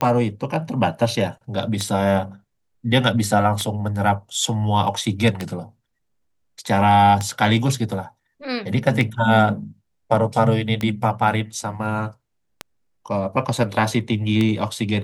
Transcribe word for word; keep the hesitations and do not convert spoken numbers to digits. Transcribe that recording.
paru itu kan terbatas ya, nggak bisa dia nggak bisa langsung menyerap semua oksigen gitu loh, secara sekaligus gitu lah. Hmm. Jadi ketika paru-paru ini dipaparin sama ke apa konsentrasi tinggi oksigen